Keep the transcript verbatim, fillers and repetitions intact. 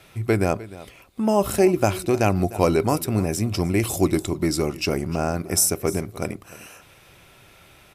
بدم. ما خیلی وقتا در مکالماتمون از این جمله خودتو بذار جای من استفاده میکنیم.